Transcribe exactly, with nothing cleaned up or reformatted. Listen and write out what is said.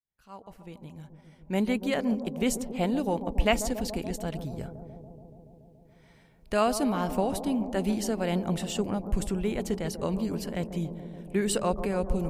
krav og forventninger, men det giver den et vist handlerum og plads til forskellige strategier. Der er også meget forskning, der viser, hvordan organisationer postulerer til deres omgivelser, at de løser opgaver på